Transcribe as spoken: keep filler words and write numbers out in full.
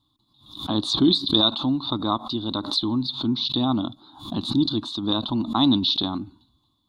Als Höchstwertung vergab die Redaktion fünf Sterne, als niedrigste Wertung einen Stern.